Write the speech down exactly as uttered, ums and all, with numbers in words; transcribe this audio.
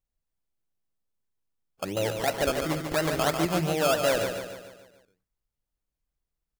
انه حتى لما تيجي تتكلم معاه فيهم هو دارس.